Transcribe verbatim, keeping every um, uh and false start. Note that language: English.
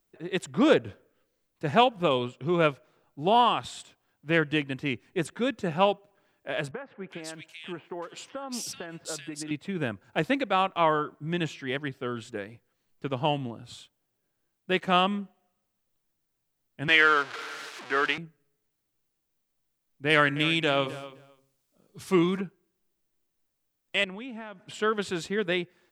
It's good to help those who have lost their dignity. It's good to help as best we can, we can to restore some sense of dignity to them. I think about our ministry every Thursday to the homeless. They come and they are dirty. They are in need of food. And we have services here. They